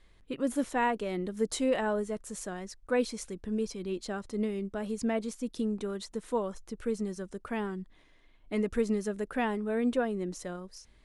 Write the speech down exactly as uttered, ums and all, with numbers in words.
It was the fag end of the two hours' exercise graciously permitted each afternoon by His Majesty King George the Fourth to prisoners of the Crown, and the prisoners of the Crown were enjoying themselves.